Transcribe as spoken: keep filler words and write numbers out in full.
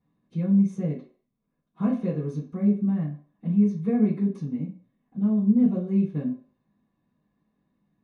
He only said, "Highfeather is a brave man, and he is very good to me, and I will never leave him."